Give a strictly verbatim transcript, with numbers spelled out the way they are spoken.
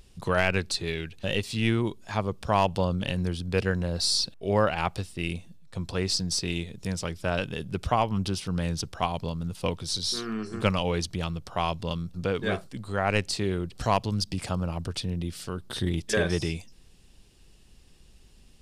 gratitude. If you have a problem and there's bitterness or apathy, complacency, things like that, the problem just remains a problem, and the focus is mm-hmm. going to always be on the problem. But yeah. with gratitude, problems become an opportunity for creativity. Yes.